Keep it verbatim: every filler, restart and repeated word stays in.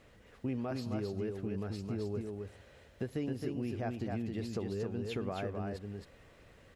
we must we deal with. We must deal with the things that we have to do just to live and survive in this